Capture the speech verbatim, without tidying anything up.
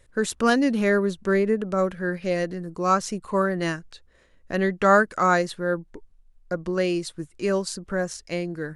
Her splendid hair was braided about her head in a glossy coronet, and her dark eyes were ablaze with ill-suppressed anger.